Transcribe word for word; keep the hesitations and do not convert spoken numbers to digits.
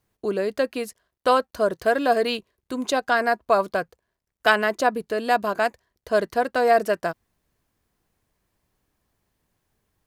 उलयतकीच तो थरथर लहरी तुमच्या कानांत पावतात, कानाच्या भितरल्या भागांत थरथर तयार जाता.